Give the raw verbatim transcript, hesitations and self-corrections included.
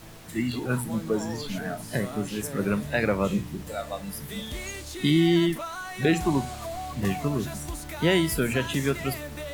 Desde antes do Buzz existir, na real. É, inclusive esse programa é gravado em tudo. Gravado no segundo. E beijo pro Lucas. Beijo pro Lucas. E é isso, eu já tive outros